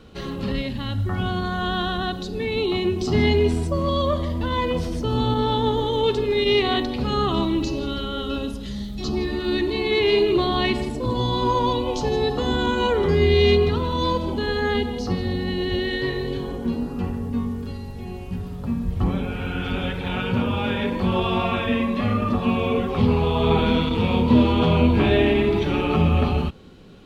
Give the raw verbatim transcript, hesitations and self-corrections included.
They have wrapped me in tinsel and sold me at counters, tuning my song to the ring of their tin. Where can I find you, O child of the manger?